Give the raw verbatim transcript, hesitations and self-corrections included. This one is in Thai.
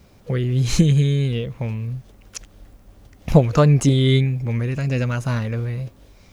โอ้ยพี่ผมผมทนจริงผมไม่ได้ตั้งใจจะมาสายเลย